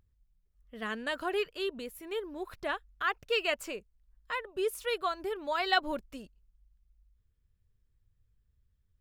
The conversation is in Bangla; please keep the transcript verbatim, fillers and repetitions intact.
রান্নাঘরের এই বেসিনের মুখটা আটকে গেছে আর বিশ্রী গন্ধের ময়লা ভর্তি।